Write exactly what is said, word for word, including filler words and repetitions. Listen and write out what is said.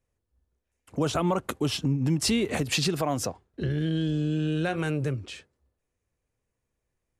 واش عمرك واش ندمتي حيت مشيتي لفرنسا؟ لا ما ندمتش.